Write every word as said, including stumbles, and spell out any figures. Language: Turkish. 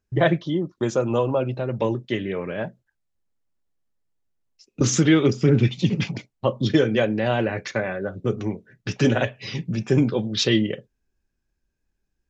Gel ki mesela normal bir tane balık geliyor oraya. Isırıyor ısırdığı gibi patlıyor. Yani ne alaka yani, anladın mı? Bütün her, bütün o şey